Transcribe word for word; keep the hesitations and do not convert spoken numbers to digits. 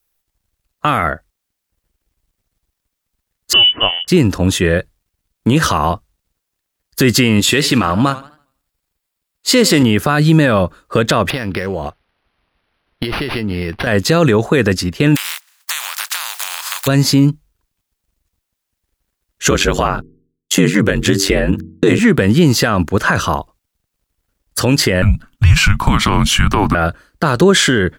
二，靳同学，你好，最近学习忙吗？谢谢你发 email 和照片给我，也谢谢你在交流会的几天里对我的照顾和关心。说实话，去日本之前对日本印象不太好。从前历史课上学到的大多是